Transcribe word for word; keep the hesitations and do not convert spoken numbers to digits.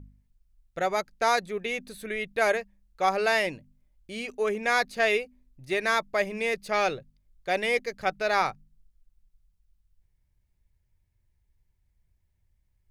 प्रवक्ता Judith Sluiter कहलनि, ई ओहिना छै जेना पहिने छल, कनेक खतरा।